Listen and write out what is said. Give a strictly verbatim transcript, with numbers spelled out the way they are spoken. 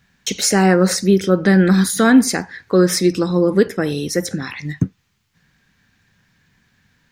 Щоб сяяло світло денного сонця, коли світло голови твоєї затьмарене.